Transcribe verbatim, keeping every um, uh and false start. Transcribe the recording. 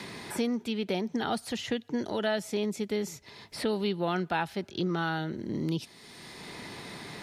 sind, Dividenden auszuschütten, oder sehen Sie das so wie Warren Buffett immer nicht?